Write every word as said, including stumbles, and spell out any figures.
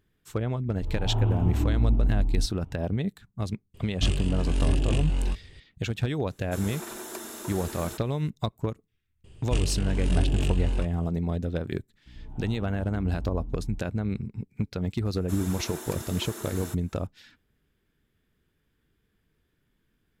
folyamatban, egy kereskedelmi folyamatban elkészül a termék, az, a mi esetünkben az a tartalom, és hogyha jó a termék, jó a tartalom, akkor valószínűleg egymásnak fogják ajánlani majd a vevők. De nyilván erre nem lehet alapozni, tehát nem, nem tudom én, kihozol egy új mosóport, ami sokkal jobb, mint a